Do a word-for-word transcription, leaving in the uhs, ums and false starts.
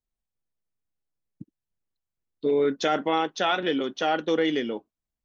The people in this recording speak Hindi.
तो चार पांच चार ले लो, चार तोरई ले लो।